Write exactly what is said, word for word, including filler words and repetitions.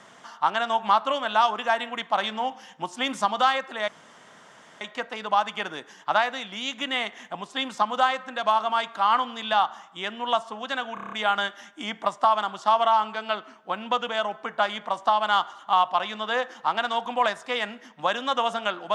അങ്ങനെ നോക്ക് മാത്രവുമല്ല ഒരു കാര്യം കൂടി പറയുന്നു, മുസ്ലിം സമുദായത്തിലെ ഐക്യത്തെ ഇത് ബാധിക്കരുത്. അതായത് ലീഗിനെ മുസ്ലിം സമുദായത്തിൻ്റെ ഭാഗമായി കാണുന്നില്ല എന്നുള്ള സൂചന കൂടിയാണ് ഈ പ്രസ്താവന. മുഷാവറ അംഗങ്ങൾ ഒൻപത് പേർ ഒപ്പിട്ട ഈ പ്രസ്താവന പറയുന്നത്. അങ്ങനെ നോക്കുമ്പോൾ എസ് കെ എൻ വരുന്ന ദിവസങ്ങൾ